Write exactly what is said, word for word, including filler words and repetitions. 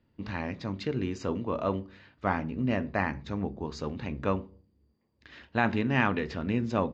thái trong triết lý sống của ông và những nền tảng cho một cuộc sống thành công. Làm thế nào để trở nên giàu